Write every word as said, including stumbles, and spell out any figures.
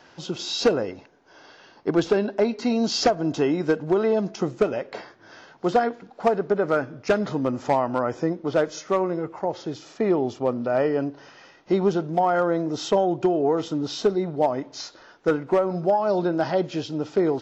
of Scilly. It was in eighteen seventy that William Trevilick was out, quite a bit of a gentleman farmer, I think, was out strolling across his fields one day, and he was admiring the Sol d'Ors and the Scilly whites that had grown wild in the hedges in the fields.